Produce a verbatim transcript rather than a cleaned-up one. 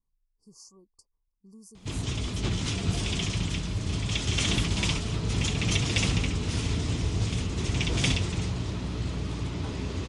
he shrieked, losing his